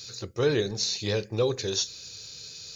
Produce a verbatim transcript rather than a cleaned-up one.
The brilliance he had noticed